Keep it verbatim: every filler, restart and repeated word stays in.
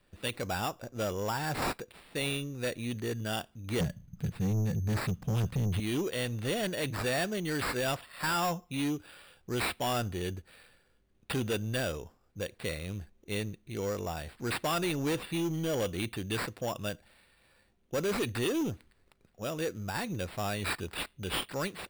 Think about the last thing that you did not get, the thing that disappointed you, and then examine yourself how you responded to the no that came in your life. Responding with humility to disappointment, what does it do? Well, it magnifies the, the strength